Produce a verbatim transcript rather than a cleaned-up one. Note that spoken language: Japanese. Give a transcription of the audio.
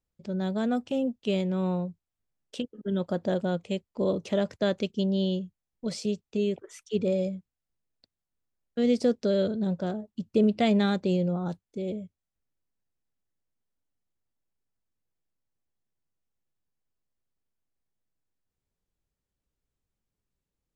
えっと、長野県警の警部の方が結構キャラクター的に推しっていうか好きで、それでちょっとなんか行ってみたいなっていうのはあって、